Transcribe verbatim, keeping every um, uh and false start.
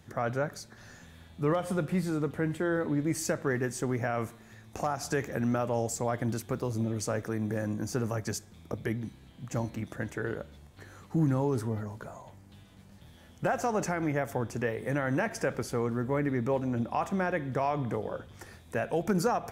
projects. The rest of the pieces of the printer, we at least separate it so we have plastic and metal, so I can just put those in the recycling bin instead of like just a big junky printer. Who knows where it'll go. That's all the time we have for today. In our next episode, we're going to be building an automatic dog door that opens up